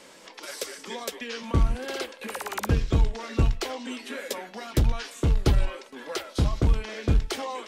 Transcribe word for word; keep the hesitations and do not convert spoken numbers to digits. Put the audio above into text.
Glock in my head, if a nigga run up on me, I rap like Pharrell. Chopper in the trunk,